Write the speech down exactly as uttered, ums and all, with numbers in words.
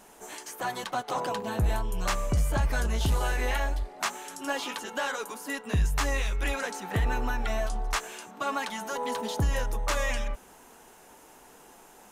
станет потоком мгновенно. Сахарный человек, начерти дорогу в светлые сны, преврати время в момент. Помоги сдуть мне с мечты эту пыль.